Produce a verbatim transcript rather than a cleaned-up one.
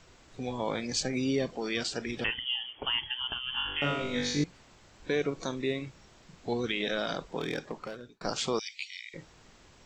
como en esa guía podía salir y así, pero también podría podría tocar el caso de que